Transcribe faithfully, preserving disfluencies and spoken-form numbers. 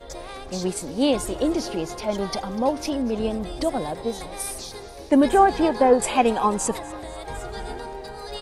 In recent years, the industry has turned into a multi-million dollar business. The majority of those heading on